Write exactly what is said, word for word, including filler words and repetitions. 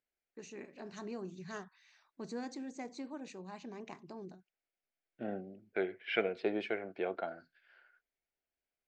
就是让他没有遗憾。我觉得就是在最后的时候，我还是蛮感动的。嗯，对，是的，结局确实比较感人。